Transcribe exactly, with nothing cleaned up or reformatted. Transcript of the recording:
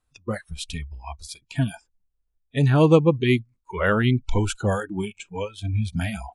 at the breakfast table opposite Kenneth and held up a big, glaring postcard which was in his mail.